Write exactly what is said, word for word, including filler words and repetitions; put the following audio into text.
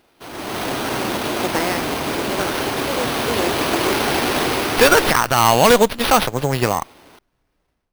真的假的？王力宏最近上什么综艺了？